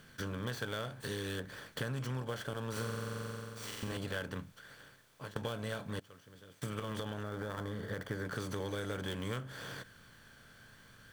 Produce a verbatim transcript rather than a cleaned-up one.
Şimdi mesela e, kendi Cumhurbaşkanımızın ne girerdim. Acaba ne yapmaya çalışıyor? Mesela şu son zamanlarda hani herkesin kızdığı olaylar dönüyor.